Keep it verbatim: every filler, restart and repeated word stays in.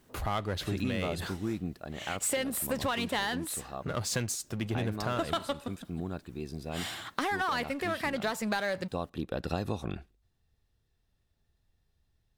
progress we've made. Since the twenty tens? No, since the beginning of time. I don't know, I think they were kind of dressing better at the... Dort blieb er drei Wochen.